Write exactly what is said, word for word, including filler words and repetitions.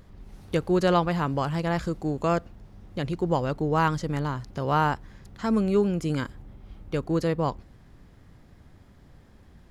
เดี๋ยวกูจะลองไปถามบอสให้ก็ได้คือกูก็อย่างที่กูบอกไว้กูว่างใช่ไหมล่ะแต่ว่าถ้ามึงยุ่งจริงอ่ะเดี๋ยวกูจะไปบอก